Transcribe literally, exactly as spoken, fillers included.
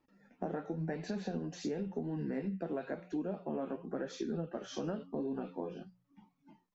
Les recompenses s'anuncien comunament per la captura o la recuperació d'una persona o d'una cosa.